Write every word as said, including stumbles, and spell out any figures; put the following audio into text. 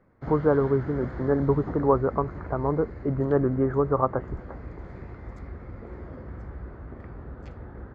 Composé à l'origine d'une aile bruxelloise anti-flamande et d'une aile liégeoise rattachiste.